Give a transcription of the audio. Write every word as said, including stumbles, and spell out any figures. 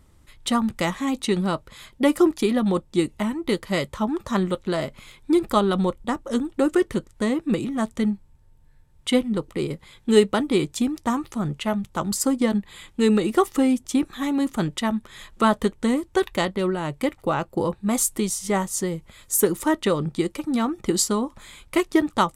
Trong cả hai trường hợp, đây không chỉ là một dự án được hệ thống thành luật lệ, nhưng còn là một đáp ứng đối với thực tế Mỹ Latin. Trên lục địa, người bản địa chiếm tám phần trăm tổng số dân, người Mỹ gốc Phi chiếm hai mươi phần trăm, và thực tế tất cả đều là kết quả của mestizaje, sự pha trộn giữa các nhóm thiểu số, các dân tộc